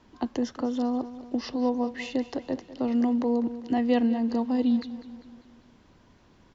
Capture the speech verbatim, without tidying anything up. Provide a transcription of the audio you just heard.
А ты сказала, ушло вообще-то это должно было, наверное, говорить.